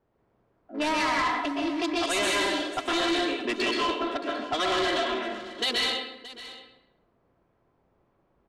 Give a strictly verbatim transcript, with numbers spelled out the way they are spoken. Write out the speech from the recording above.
Yeah, and you can Ako yan, ako yan, legit. Ako yan,